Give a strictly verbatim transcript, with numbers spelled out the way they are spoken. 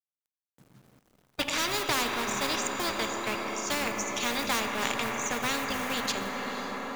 The Canandaigua City School District serves Canandaigua and the surrounding region.